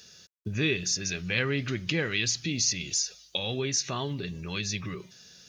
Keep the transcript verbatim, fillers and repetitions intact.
This is a very gregarious species, always found in noisy groups.